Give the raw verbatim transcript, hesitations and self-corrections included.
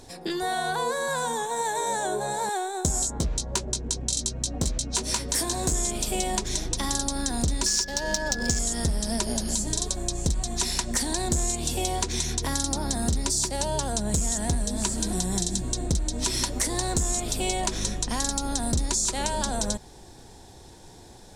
No. Come here, I wanna show you. Come here, I wanna show you. Come here, I wanna show you.